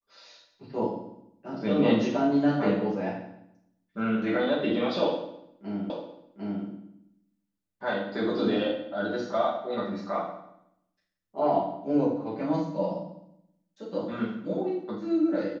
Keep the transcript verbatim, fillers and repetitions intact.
そう。あ、どんどんついにね。時間になっていはい。こうぜ。うん、時間になっていきましょうん。うん。う。はい。ということいい。で、あれですか？音楽ですか？ああ、音楽かけますか？ちょっと、うん。もう一通ぐらい